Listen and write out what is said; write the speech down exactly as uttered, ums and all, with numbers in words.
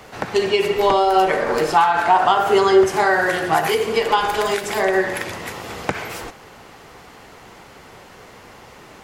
Who did what, or was I got my feelings hurt, if I didn't get my feelings hurt.